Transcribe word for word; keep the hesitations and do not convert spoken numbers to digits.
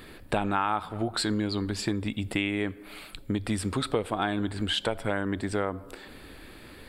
danach wuchs in mir so ein bisschen die Idee, mit diesem Fußballverein, mit diesem Stadtteil, mit dieser